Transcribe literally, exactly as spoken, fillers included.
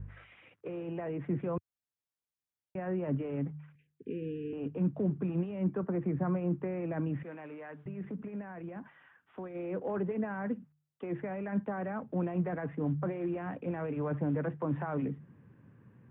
Eh, la decisión de ayer, eh, en cumplimiento precisamente de la misionalidad disciplinaria, fue ordenar que se adelantara una indagación previa en averiguación de responsables.